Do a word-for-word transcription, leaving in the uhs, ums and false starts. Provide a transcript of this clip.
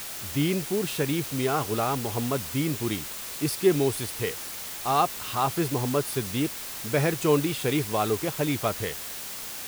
दीनपुर शरीफ मियाँ ग़ुलाम मोहम्मद दीनपुरी इसके मोसिस थे। आप हाफ़िज़ मोहम्मद सिद्दीक़ बहरचोंडी शरीफ वालों के खलीफा थे।